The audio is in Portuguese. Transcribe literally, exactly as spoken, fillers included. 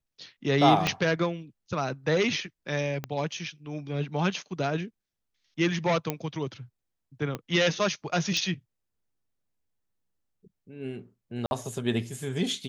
E aí eles Tá. pegam, sei lá, dez é, bots no- na maior dificuldade e eles botam um contra o outro. Entendeu? E é só, tipo, assistir. Hum, Nossa, eu sabia que isso existia.